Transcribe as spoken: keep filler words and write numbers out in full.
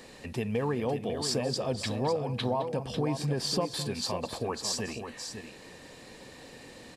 In Mariupol says a drone dropped a poisonous substance on the port city.